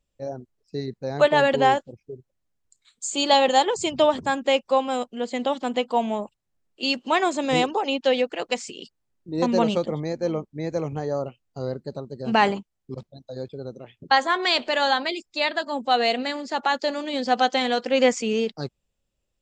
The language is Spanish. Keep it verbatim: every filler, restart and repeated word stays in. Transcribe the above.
Quedan, sí, pegan Pues la con tu verdad, perfil. sí, la verdad lo siento bastante cómodo, lo siento bastante cómodo. Y bueno, se me ven Mí- bonitos, yo creo que sí, están Mídete los otros, bonitos. mídete los, mídete los Nike ahora, a ver qué tal te quedan. Vale. Los treinta y ocho que te traje. Pásame, pero dame la izquierda como para verme un zapato en uno y un zapato en el otro y decidir.